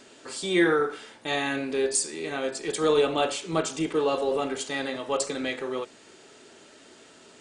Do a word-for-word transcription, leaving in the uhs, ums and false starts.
here, and it's, you know, it's, it's really a much, much deeper level of understanding of what's going to make a really